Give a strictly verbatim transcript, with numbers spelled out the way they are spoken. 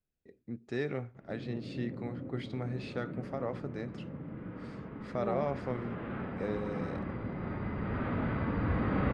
inteiro, a gente co- costuma rechear com farofa dentro. Farofa, é,